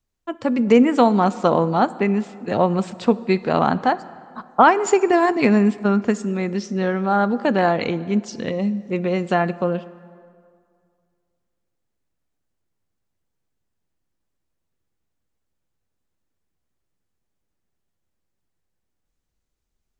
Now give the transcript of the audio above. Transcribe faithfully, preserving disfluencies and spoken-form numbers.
Ha, tabii deniz olmazsa olmaz. Deniz olması çok büyük bir avantaj. Aynı şekilde ben de Yunanistan'a taşınmayı düşünüyorum. Valla bu kadar ilginç e, bir benzerlik olur.